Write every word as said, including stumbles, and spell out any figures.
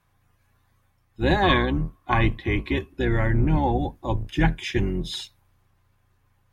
Then, I take it there are no objections.